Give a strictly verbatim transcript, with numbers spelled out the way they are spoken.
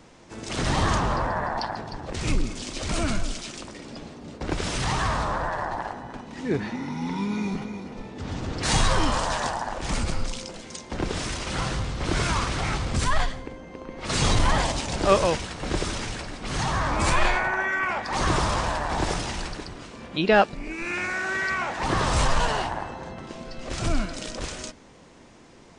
Uh-oh. Eat up.